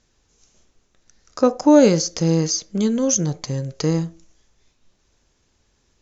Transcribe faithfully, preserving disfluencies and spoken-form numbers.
какой стс мне нужно тнт